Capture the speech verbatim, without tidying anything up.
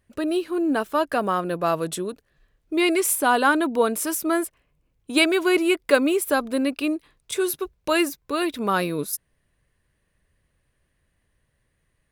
Company ہنٛد نفع کماونہٕ باوجود میٲنس سالانہٕ بونسس منٛز ییٚمہ ؤریہ کمی سپدنہٕ کنۍ چھس بہٕ پٔزۍ پٲٹھۍ مایوس۔